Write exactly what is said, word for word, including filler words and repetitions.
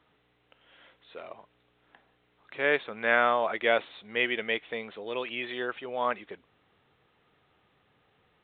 So, okay, so now I guess maybe to make things a little easier if you want, you could